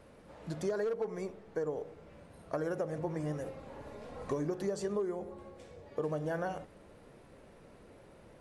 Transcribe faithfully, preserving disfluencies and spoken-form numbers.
Yo estoy alegre por mí, pero alegre también por mi género. Que hoy lo estoy haciendo yo, pero mañana